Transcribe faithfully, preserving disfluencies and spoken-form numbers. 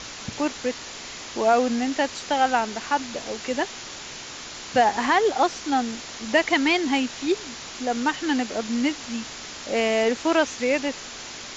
كوربريت او ان انت تشتغل عند حد او كده. فهل اصلا ده كمان هيفيد لما احنا نبقى بندي فرص ريادة